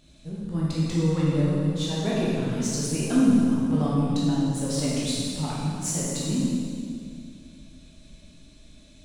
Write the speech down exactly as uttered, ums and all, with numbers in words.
Pointing to a window which I recognized as the only one belonging to Mademoiselle Stangerson's apartment, said to me,